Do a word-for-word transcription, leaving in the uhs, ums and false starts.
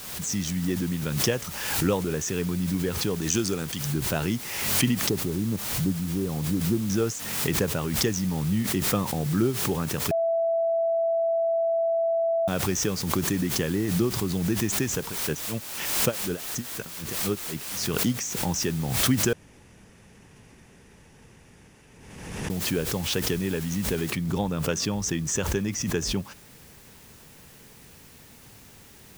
six juillet deux mille vingt-quatre, lors de la cérémonie d'ouverture des Jeux Olympiques de Paris, Philippe Catherine, déguisé en dieu Dionysos, est apparu quasiment nu et peint en bleu pour interpréter. Appréciant son côté décalé, d'autres ont détesté sa prestation. Fan de l'artiste, un internaute a écrit sur X, anciennement Twitter, dont tu attends chaque année la visite avec une grande impatience et une certaine excitation.